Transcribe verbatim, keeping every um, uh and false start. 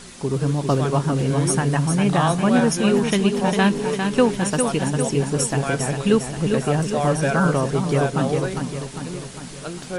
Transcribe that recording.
گروه مقابل با همه مسلحانه در افغانی به سوی او شلیک کردند که او پس از تیراندازی گسترده در کلوب تعدادی از آزادان را به گروگان گرفتند.